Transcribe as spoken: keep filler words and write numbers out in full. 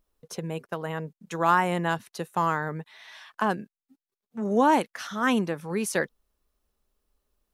to make the land dry enough to farm. Um, what kind of research